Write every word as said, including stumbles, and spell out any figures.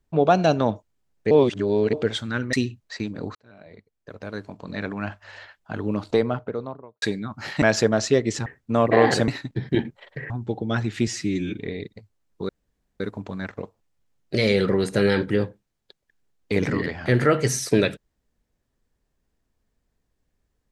Como banda no, pero yo personalmente sí, sí me gusta eh, tratar de componer algunas, algunos temas, pero no rock, sí, ¿no? Me hace- Se me hacía quizás no rock, se Claro. me es un poco más difícil eh, poder, poder componer rock. El rock es tan amplio. El rock es El, el amplio. rock es una